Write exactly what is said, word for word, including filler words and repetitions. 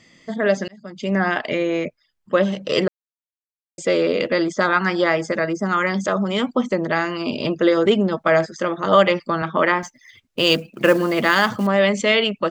las relaciones con China, eh, pues eh, lo que se realizaban allá y se realizan ahora en Estados Unidos, pues tendrán eh, empleo digno para sus trabajadores, con las horas eh, remuneradas como deben ser y pues